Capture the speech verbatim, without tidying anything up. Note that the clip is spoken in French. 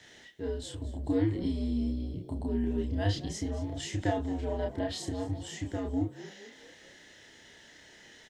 euh, sur Google et Google Images, et c'est vraiment super beau. Genre la plage, c'est vraiment super beau.